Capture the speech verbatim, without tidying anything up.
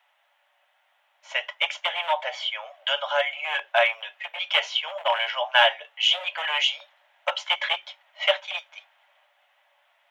Cette expérimentation donnera lieu à une publication dans le journal Gynécologie, Obstétrique, Fertilité.